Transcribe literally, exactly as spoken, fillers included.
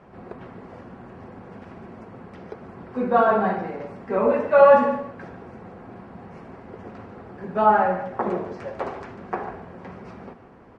Goodbye, my dears. Go with God. Goodbye, daughter.